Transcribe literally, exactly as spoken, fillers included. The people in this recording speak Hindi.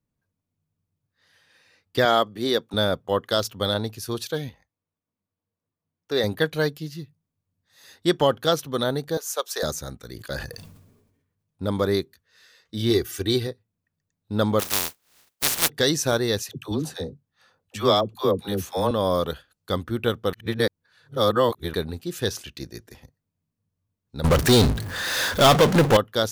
क्या आप भी अपना पॉडकास्ट बनाने की सोच रहे हैं? तो एंकर ट्राई कीजिए। ये पॉडकास्ट बनाने का सबसे आसान तरीका है। नंबर एक, ये फ्री है। नंबर दो, कई सारे ऐसे टूल्स हैं जो आपको अपने फोन और कंप्यूटर पर डिटेक्ट और रॉकेट करने की फैसिलिटी देते हैं। नंबर तीन, आप अपने पॉडकास्ट